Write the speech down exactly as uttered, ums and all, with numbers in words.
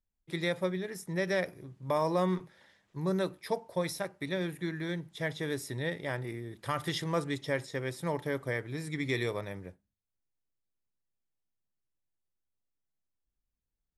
şekilde yapabiliriz ne de bağlamını çok koysak bile özgürlüğün çerçevesini yani tartışılmaz bir çerçevesini ortaya koyabiliriz gibi geliyor bana Emre.